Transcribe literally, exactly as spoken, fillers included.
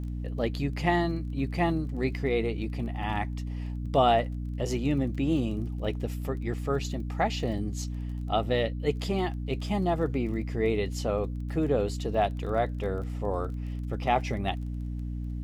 Like, you can you can recreate it, you can act, but as a human being, like the your first impressions of it, it can't it can never be recreated. So kudos to that director for for capturing that.